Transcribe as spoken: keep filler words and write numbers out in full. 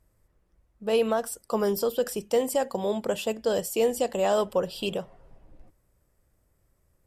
Baymax comenzó su existencia como un proyecto de ciencia creado por Hiro.